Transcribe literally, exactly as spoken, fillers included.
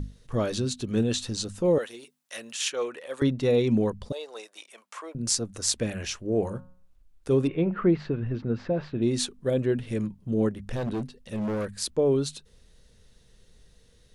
Prizes diminished his authority and showed every day more plainly the imprudence of the Spanish War, though the increase of his necessities rendered him more dependent and more exposed